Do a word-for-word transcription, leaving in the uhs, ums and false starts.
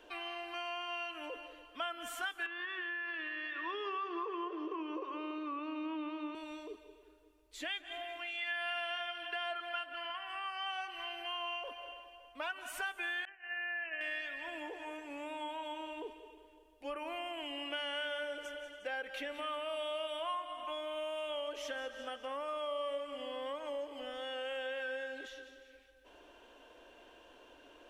منصب او چه گویم در مقام منصب او برون از در که ما باشد مقامش.